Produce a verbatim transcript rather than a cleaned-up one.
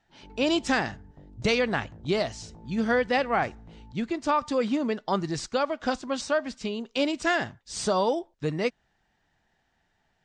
Anytime, day or night. Yes, you heard that right. You can talk to a human on the Discover customer service team anytime. So, the next